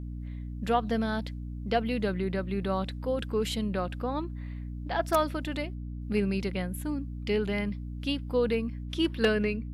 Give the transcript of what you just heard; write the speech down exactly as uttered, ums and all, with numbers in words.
Drop them at w w w dot code quotient dot com. That's all for today. We'll meet again soon. Till then, keep coding, keep learning.